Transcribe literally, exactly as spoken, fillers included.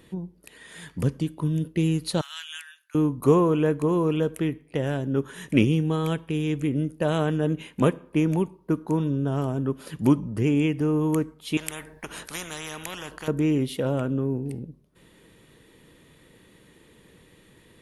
బతికుంటే చాలంటూ గోల గోల పెట్టాను, నీ మాటే వింటానని మట్టి ముట్టుకున్నాను, బుద్ధేదో వచ్చినట్టు వినయములక బేశాను.